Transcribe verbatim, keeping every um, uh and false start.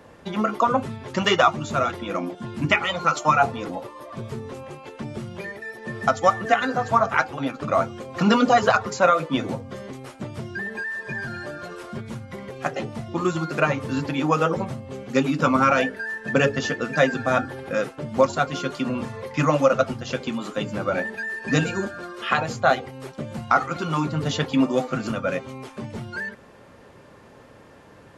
يجمر كله كندا إذا أكل سرعة نيرمو أنت عينك أصفارات نيرمو أصفار أنت عينك أصفارات عقلوني أفتقرأي كندا من تايز أكل سرعة نيرمو حتى كل زبط تقرأي زتري وذرهم قال لي تمهاراي برات تش تايز بال بورصات الشكيمون في رون ورقة تشكيمو زخيز نبرة قال لي حارستاي عرقت النويت تشكيمو دوفر زنبرة